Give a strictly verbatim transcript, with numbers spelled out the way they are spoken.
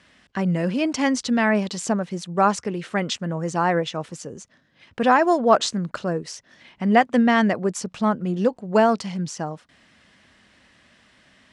I know he intends to marry her to some of his rascally Frenchmen or his Irish officers, but I will watch them close, and let the man that would supplant me look well to himself.